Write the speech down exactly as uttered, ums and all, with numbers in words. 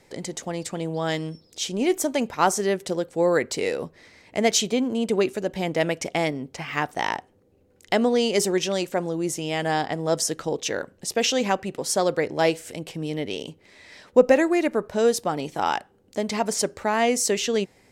into twenty twenty-one, she needed something positive to look forward to, and that she didn't need to wait for the pandemic to end to have that. Emily is originally from Louisiana and loves the culture, especially how people celebrate life and community. What better way to propose, Bonnie thought, than to have a surprise, socially